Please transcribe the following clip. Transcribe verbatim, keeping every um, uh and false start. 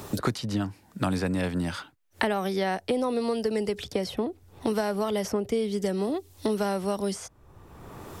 Notre quotidien dans les années à venir? Alors, il y a énormément de domaines d'application. On va avoir la santé, évidemment. On va avoir aussi